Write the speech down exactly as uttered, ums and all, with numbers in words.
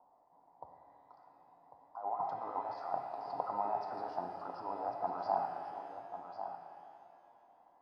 I want to vote Miss Wright from Lynette's position for Juliet and Rosanna.